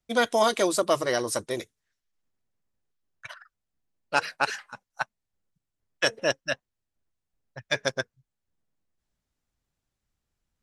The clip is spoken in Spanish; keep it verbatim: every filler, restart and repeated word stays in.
Y la esponja que usa para fregar los sartenes.